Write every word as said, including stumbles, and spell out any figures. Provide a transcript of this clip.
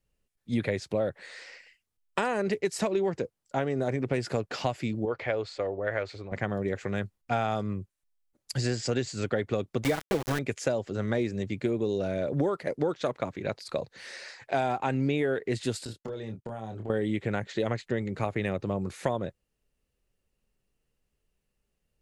U K supplier. And it's totally worth it. I mean, I think the place is called Coffee Workhouse or Warehouse or something. I can't remember the actual name. Um, this is, so this is a great plug. But the actual drink itself is amazing. If you Google uh, work Workshop Coffee, that's what it's called. Uh, and Mir is just this brilliant brand where you can actually, I'm actually drinking coffee now at the moment from it.